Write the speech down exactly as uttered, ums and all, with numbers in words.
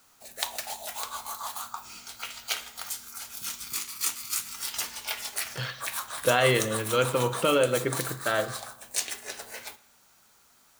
تعين يعني لو انت مقتنع انك انت كنت عايز.